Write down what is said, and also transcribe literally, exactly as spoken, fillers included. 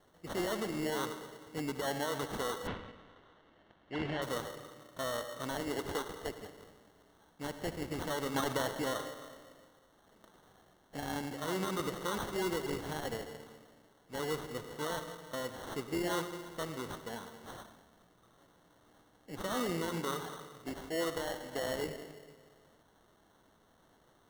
If we ever were in the Delmarva Church, we have a, uh, an annual church picnic. And that picnic is held in my backyard. And I remember the first year that we had it, there was the threat of severe thunderstorms. If I remember, before that day,